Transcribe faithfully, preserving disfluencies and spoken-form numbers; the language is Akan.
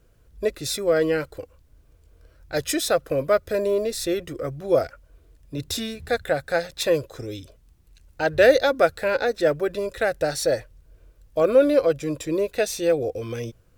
ne Kisiwa Nyako. Atwusapɔn bapani ne Seidu Abua ne ti kakraka kyɛn kuro yi. Adai Abakan agye abɔdin krataa sɛ ɔno ne ɔdwontoni kɛseɛ wɔ ɔman yi.